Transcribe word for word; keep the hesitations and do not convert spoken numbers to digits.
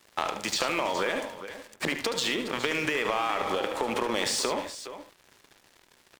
diciannove, CryptoG vendeva hardware compromesso